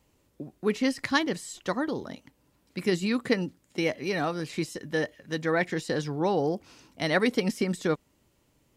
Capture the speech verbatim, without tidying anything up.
which is kind of startling because you can, the you know, she the the director says roll, and everything seems to have